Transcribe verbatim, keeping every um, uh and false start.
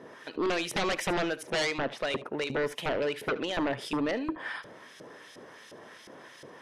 No, you sound like someone that's very much like, labels can't really fit me, I'm a human.